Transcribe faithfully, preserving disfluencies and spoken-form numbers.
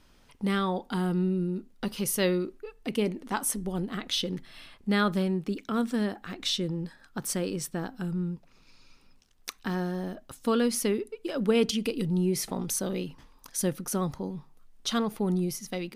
Now, um, okay, so again, that's one action. Now then, the other action I'd say is that um, uh, follow. So where do you get your news from? Sorry. So for example, Channel four News is very